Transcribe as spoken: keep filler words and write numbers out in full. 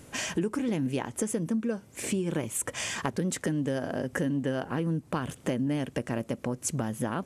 Lucrurile în viață se întâmplă firesc. Atunci când, când ai un partener pe care te poți baza,